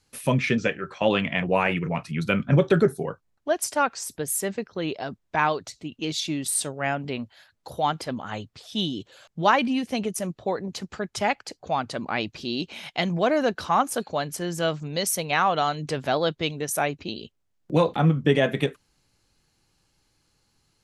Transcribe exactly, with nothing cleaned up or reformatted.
functions that you're calling and why you would want to use them and what they're good for. Let's talk specifically about the issues surrounding quantum I P. Why do you think it's important to protect quantum I P? And what are the consequences of missing out on developing this I P? Well, I'm a big advocate